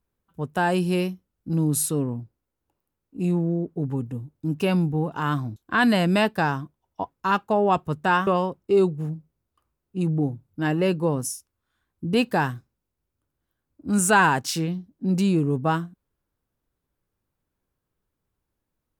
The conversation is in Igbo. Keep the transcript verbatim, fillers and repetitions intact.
pụta ihe n'usoro iwu obodo nke mbụ ahụ. A na-eme ka akọwapụta egwu Igbo na Lagos dịka nzaghachi ndị Yoruba